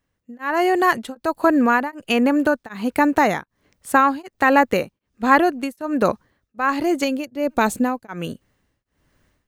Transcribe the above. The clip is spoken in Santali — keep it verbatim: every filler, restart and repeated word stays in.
ᱱᱟᱨᱟᱭᱚᱱᱟᱜ ᱡᱷᱚᱛᱚᱠᱷᱚᱱ ᱢᱟᱨᱟᱝ ᱮᱱᱮᱢ ᱫᱚ ᱛᱟᱸᱦᱮ ᱠᱟᱱ ᱛᱟᱭᱟ ᱥᱟᱣᱦᱮᱫ ᱛᱟᱞᱟᱛᱮ ᱵᱷᱟᱨᱚᱛ ᱫᱤᱥᱚᱢ ᱫᱚ ᱵᱟᱦᱨᱮ ᱡᱮᱜᱮᱫ ᱨᱮ ᱯᱟᱥᱱᱟᱣ ᱠᱟᱹᱢᱤ ᱾